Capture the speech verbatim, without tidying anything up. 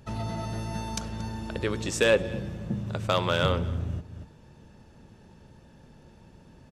I did what you said. I found my own.